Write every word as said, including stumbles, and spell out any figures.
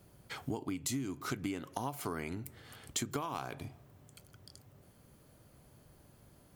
What we do could be an offering to God.